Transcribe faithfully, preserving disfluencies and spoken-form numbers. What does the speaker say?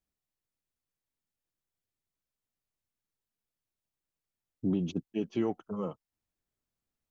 Bir ciddiyeti yok değil mi?